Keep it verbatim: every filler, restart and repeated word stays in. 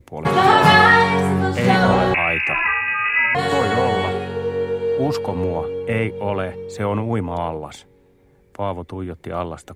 puolesta. Ei ole aita. Voi olla. Usko mua, ei ole. Se on uima-allas. Paavo tuijotti allasta